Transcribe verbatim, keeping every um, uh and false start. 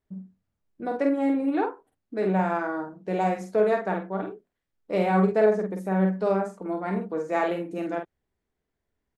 no tenía el hilo de la, de la historia tal cual. Eh, ahorita las empecé a ver todas como van y pues ya le entiendo.